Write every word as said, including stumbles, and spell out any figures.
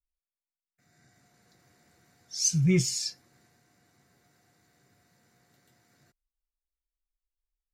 Swiss